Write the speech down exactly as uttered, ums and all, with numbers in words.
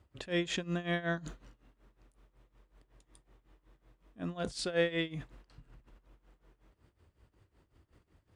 rotation there. And let's say